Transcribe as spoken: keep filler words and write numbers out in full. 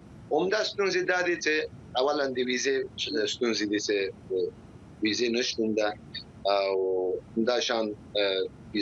عمده ستونزې دا دي چې اولا د ویزې ستونزې دي چې ویزې نشته او دا شان